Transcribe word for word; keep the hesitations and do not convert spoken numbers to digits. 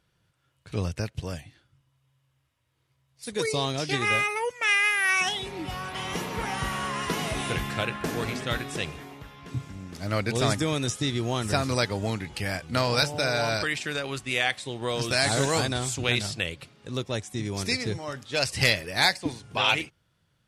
Could have let that play. It's a good Sweet song. I'll give you that. Could have cut it before he started singing. I know it did well, sound he's like doing the Stevie Wonder. Sounded like a wounded cat. No, that's oh, the. I'm pretty sure that was the Axl Rose. The Axl Rose. I know. Sway I know. Snake. It looked like Stevie Wonder. Stevie's too. More just head. Axl's body.